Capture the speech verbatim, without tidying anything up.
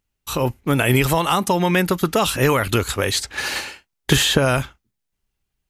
op, nou, in ieder geval een aantal momenten op de dag heel erg druk geweest. Dus uh,